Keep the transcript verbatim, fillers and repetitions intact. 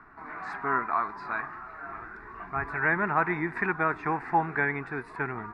spirit, I would say. Right, and Raymond, how do you feel about your form going into this tournament?